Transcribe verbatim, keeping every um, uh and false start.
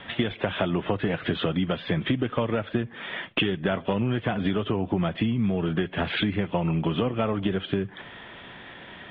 یکی از تخلفات اقتصادی و صنفی به کار رفته که در قانون تعزیرات حکومتی مورد تصریح قانونگذار قرار گرفته